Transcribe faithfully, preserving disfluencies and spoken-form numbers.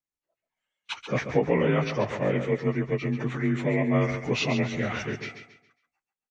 Gall pobl eu hatgoffa eu fod wedi bod yn gyfrifol am yr gwasanaeth iechyd.